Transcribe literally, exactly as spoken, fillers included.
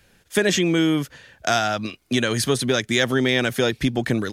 finishing move. Um, you know, he's supposed to be like the everyman. I feel like people can relate